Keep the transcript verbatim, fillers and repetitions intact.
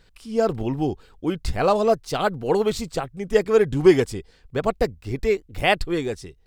কি আর বলবো, ওই ঠেলাওয়ালা চাট বড় বেশি চাটনিতে একেবারে ডুবে গেছে। ব্যাপারটা ঘেঁটে ঘ্যাঁট হয়ে গেছে।